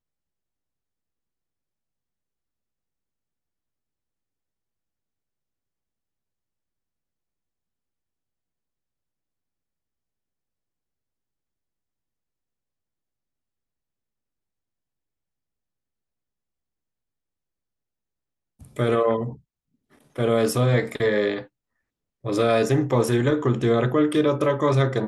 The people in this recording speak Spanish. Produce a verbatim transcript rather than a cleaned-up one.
Pero, pero eso de que, o sea, es imposible cultivar cualquier otra cosa que